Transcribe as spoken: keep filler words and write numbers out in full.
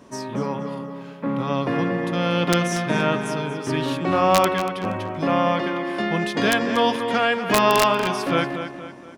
Joch, darunter das Herze sich nagend und plagend und dennoch kein wahres Vergnügen.